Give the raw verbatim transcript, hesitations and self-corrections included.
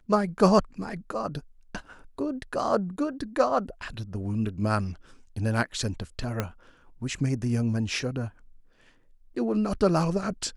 My God, my God! Good God, good God!" added the wounded man, in an accent of terror, which made the young men shudder. "You will not allow that?